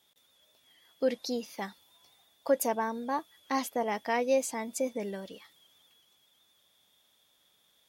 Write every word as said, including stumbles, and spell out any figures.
Urquiza, Cochabamba hasta la calle Sánchez de Loria.